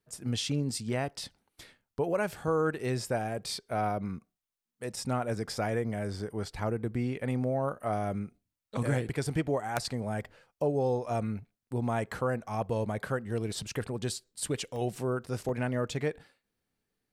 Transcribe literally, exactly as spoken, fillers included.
machines yet. But what I've heard is that um, it's not as exciting as it was touted to be anymore. Um, oh, great. Because some people were asking like, oh, well, um, will my current Abo, my current yearly subscription will just switch over to the forty-nine euro ticket?